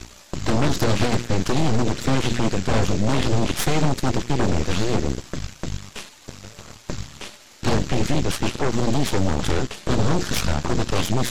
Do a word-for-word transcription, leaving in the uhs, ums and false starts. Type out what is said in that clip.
De hoofdweg van driehonderdvijfentwintigduizend negenhonderdvierentwintig kilometer gereden. De P V beschikt over een dieselmotor, een handgeschakelde transmissie.